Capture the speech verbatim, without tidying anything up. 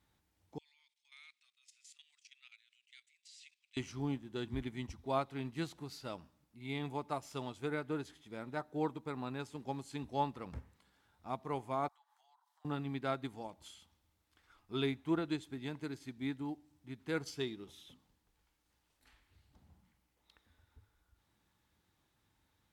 Coloco a ata da sessão ordinária do dia vinte e cinco de junho de dois mil e vinte e quatro em discussão e em votação. Os vereadores que estiverem de acordo permaneçam como se encontram. Aprovado por unanimidade de votos. Leitura do expediente recebido de terceiros.